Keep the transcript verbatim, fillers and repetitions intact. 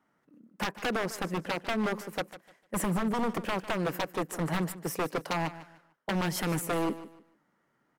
tackade oss för att vi pratade om det också. För att, liksom, han vill inte prata om det för att det är ett sånt hemskt beslut att ta om man känner sig